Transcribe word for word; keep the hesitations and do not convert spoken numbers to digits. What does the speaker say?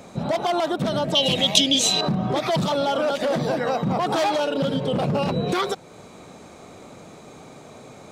Papa la ke tla tsa bona Chinese ba tlo galla rena ba ka ya rena ditoro